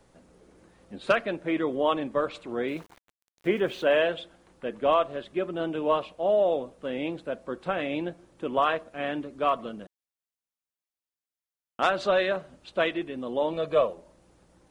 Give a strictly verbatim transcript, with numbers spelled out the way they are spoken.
In Second Peter one in verse three, Peter says that God has given unto us all things that pertain to life and godliness. Isaiah stated in the long ago